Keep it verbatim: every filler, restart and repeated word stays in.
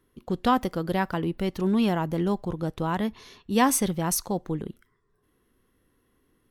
Cu toate că greaca lui Petru nu era deloc curgătoare, ea servea scopului.